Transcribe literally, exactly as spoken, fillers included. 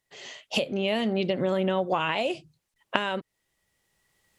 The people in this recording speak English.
hitting you and you didn't really know why. Um,